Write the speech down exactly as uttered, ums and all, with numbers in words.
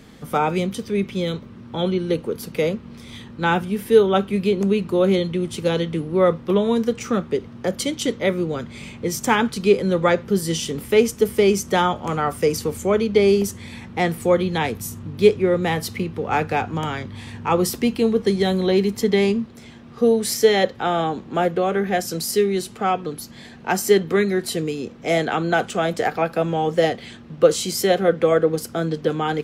five A M to three P M only liquids, okay? Now, if you feel like you're getting weak, go ahead and do what you got to do. We're blowing the trumpet. Attention, everyone. It's time to get in the right position. Face to face, down on our face for forty days and forty nights. Get your mats, people. I got mine. I was speaking with a young lady today who said, um, my daughter has some serious problems. I said, bring her to me. And I'm not trying to act like I'm all that. But she said her daughter was under demonic